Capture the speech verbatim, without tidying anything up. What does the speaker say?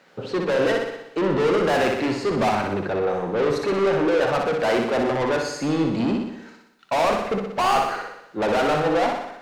सबसे पहले इन दोनों डायरेक्टरी से बाहर निकलना होगा। उसके लिए हमें यहाँ पे टाइप करना होगा सी डी और फिर पाथ लगाना होगा